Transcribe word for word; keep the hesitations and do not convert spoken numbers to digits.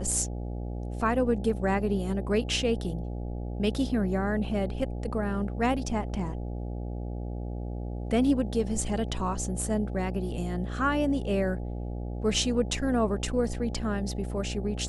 Fido would give Raggedy Ann a great shaking, making her yarn head hit the ground ratty-tat-tat. Then he would give his head a toss and send Raggedy Ann high in the air, where she would turn over two or three times before she reached